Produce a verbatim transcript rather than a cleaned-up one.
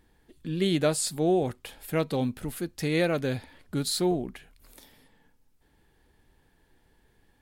lida svårt för att de profeterade Guds ord.